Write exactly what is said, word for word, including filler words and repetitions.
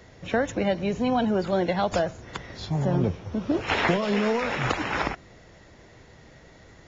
church. We had to use anyone who was willing to help us. So, so wonderful. Mm-hmm. Well, you know what?